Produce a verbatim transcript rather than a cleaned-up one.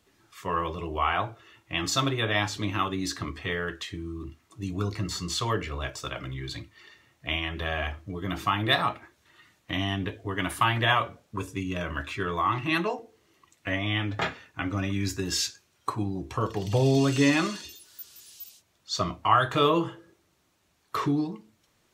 for a little while, and somebody had asked me how these compare to the Wilkinson sword gillettes that I've been using. And uh, we're going to find out. And we're going to find out with the uh, Mercure long handle. And I'm going to use this cool purple bowl again. Some Arco Cool